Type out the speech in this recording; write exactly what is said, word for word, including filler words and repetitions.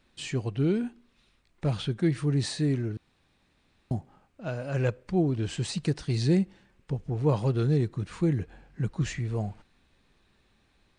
sur deux, parce qu'il faut laisser le temps à, à la peau de se cicatriser pour pouvoir redonner les coups de fouet le, le coup suivant.